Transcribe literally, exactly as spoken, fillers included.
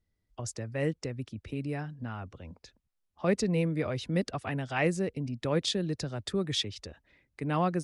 aus der Welt der Wikipedia nahebringt. Heute nehmen wir euch mit auf eine Reise in die deutsche Literaturgeschichte, genauer gesagt